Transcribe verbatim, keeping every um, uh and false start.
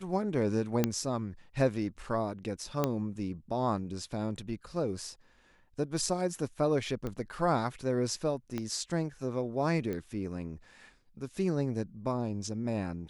wonder that when some heavy prod gets home, the bond is found to be close, that besides the fellowship of the craft there is felt the strength of a wider feeling, the feeling that binds a man